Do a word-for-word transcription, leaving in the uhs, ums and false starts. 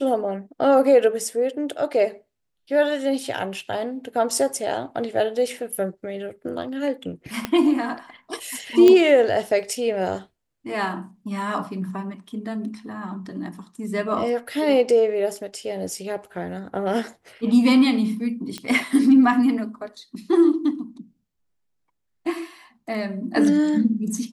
Schlummern. Oh, okay, du bist wütend. Okay. Ich werde dich nicht anschreien. Du kommst jetzt her und ich werde dich für fünf Minuten lang halten. Ja. Oh. Viel effektiver. Ja, ja, auf jeden Fall mit Kindern, klar. Und dann einfach die selber auch. Ich habe keine Idee, wie das mit Tieren ist. Ich habe keine, aber. Ja, die werden ja nicht wütend. Ich wär, die machen ja nur Quatsch. ähm, also, die sich